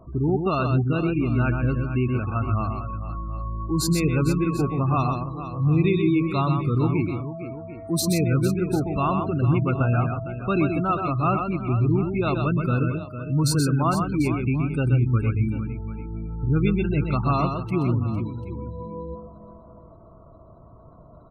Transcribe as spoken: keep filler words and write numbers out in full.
रो का अधिकारी ये नाटक देख रहा था। उसने रविंद्र को कहा, मेरे लिए काम करोगे? उसने रविंद्र को काम तो नहीं बताया, पर इतना कहा कि बहरूपिया बनकर मुसलमान की एक्टिंग करनी पड़ेगी। रविंद्र ने कहा, क्यों नहीं?